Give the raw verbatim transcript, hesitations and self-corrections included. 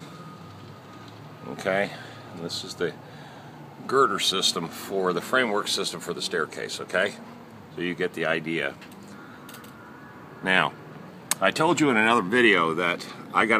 Okay, and this is the girder system for the framework system for the staircase. Okay, so you get the idea. Now, I told you in another video that I got